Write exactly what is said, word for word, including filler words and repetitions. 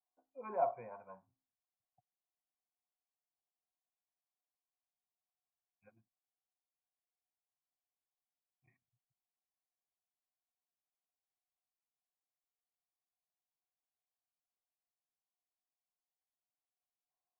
Öyle yapıyor yani bence. Evet.